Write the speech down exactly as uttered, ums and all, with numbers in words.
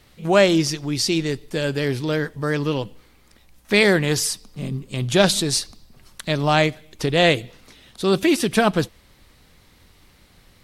ways that we see that uh, there's very little fairness and, and justice in life today. So the Feast of Trumpets